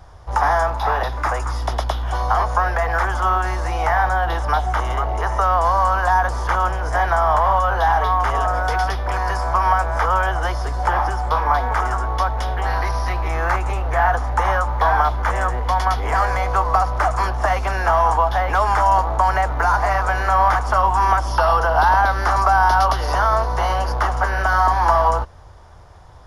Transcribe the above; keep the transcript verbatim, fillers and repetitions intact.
Time for that fake shit. I'm from Baton Rouge, Louisiana, this my city. It's a whole lot of shootings and a whole lot of killing. Extra clip just for my tourists, extra clip just for my kids. This shit get wicked, gotta stay up on my film. Young nigga bossed up, I'm taking over. No more up on that block, having no watch over my shoulder. I remember I was young, things different, now I'm old.